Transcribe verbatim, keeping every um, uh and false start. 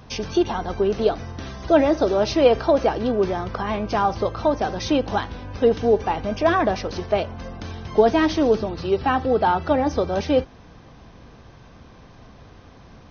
十七条的规定，个人所得税扣缴义务人可按照所扣缴的税款退付百分之二的手续费。国家税务总局发布的个人所得税